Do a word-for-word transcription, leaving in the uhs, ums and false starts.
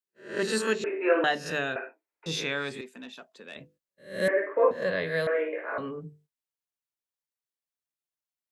which is what you feel led to, to share as we finish up today. A quote that I really um,